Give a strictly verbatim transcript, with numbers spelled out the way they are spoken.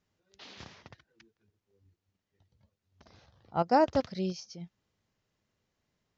агата кристи